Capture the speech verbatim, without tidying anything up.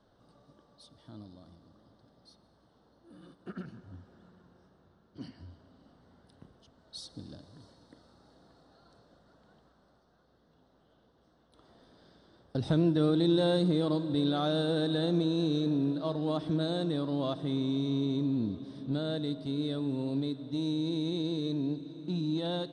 سبحان الله. بسم الله. الحمد لله رب العالمين الرحمن الرحيم مالك يوم الدين. إياك